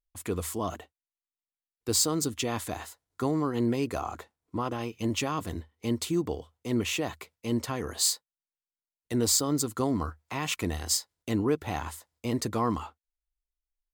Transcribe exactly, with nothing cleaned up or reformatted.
after the flood. The sons of Japheth, Gomer and Magog, Madai and Javan, and Tubal, and Meshech, and Tyrus. And the sons of Gomer, Ashkenaz, and Riphath, and Togarmah.